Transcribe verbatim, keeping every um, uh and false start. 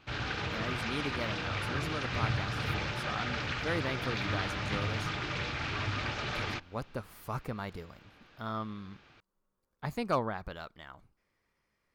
And I just need to get them out. So this is what the podcast is for. So I'm very thankful you guys enjoy this. What the fuck am I doing? Um, I think I'll wrap it up now.